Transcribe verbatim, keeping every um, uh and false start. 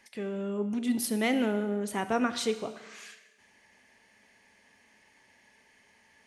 Parce qu'au bout d'une semaine, euh, ça n'a pas marché, quoi.